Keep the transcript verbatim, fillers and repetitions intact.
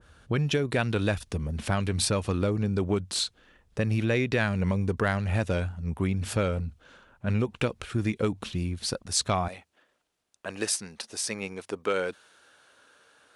When Joe Gander left them and found himself alone in the woods, then he lay down among the brown heather and green fern, and looked up through the oak leaves at the sky, and listened to the singing of the birds.